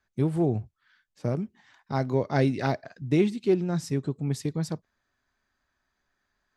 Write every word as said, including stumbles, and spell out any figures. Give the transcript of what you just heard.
eu vou, sabe? Agora, aí, a- desde que ele nasceu, que eu comecei com essa